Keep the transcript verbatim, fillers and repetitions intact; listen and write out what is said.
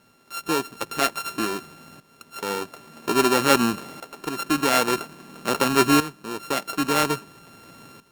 still attached to it. So we're going to go ahead and put a screwdriver up under here, a little flat screwdriver.